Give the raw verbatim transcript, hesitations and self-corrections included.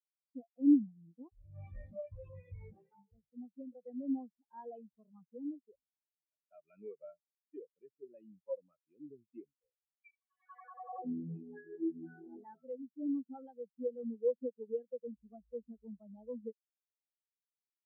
en un momento. Antes, como siempre, tendemos a la información del tiempo. La tabla nueva te ofrece la información del tiempo. La previsión nos habla de cielo nuboso cubierto con chubascos acompañados de